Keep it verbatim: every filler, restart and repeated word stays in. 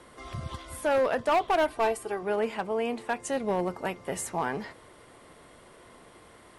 So adult butterflies that are really heavily infected will look like this one.